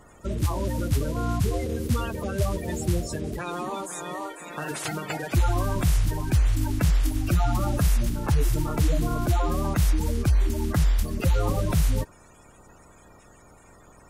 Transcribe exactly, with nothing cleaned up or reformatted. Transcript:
Out the blood, here's my follow this mission cause I'll come up with a cause I'll come up with a cause